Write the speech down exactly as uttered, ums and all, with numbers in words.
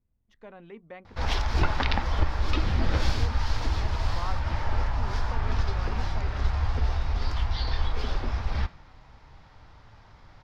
ਕਰਨ ਲਈ ਬੈਂਕ ਦੇ